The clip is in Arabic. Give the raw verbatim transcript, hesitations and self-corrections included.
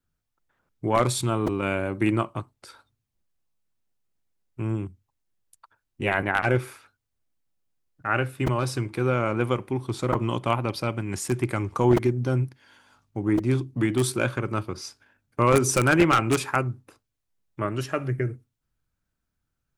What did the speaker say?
وارسنال آه، بينقط. امم يعني عارف عارف في مواسم كده ليفربول خسرها بنقطة واحدة بسبب ان السيتي كان قوي جدا وبيدوس بيدوس لآخر نفس. هو السنة دي ما عندوش حد ما عندوش حد كده.